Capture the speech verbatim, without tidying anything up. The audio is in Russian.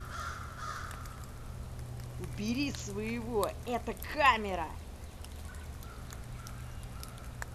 Убери своего, это камера.